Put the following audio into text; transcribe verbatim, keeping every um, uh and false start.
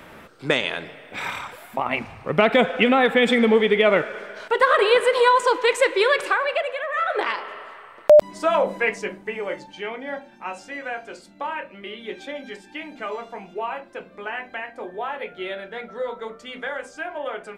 Man. Fine. Rebecca, you and I are finishing the movie together. But Donnie, isn't he also Fix-It Felix? How are we gonna get around that? So, Fix-It Felix Junior, I see that to spot me, you changed your skin color from white to black back to white again, and then grew a goatee very similar to